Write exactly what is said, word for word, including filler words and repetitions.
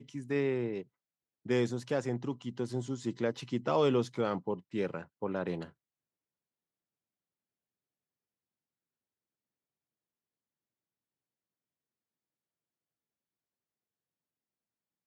X de, de esos que hacen truquitos en su cicla chiquita o de los que van por tierra, por la arena?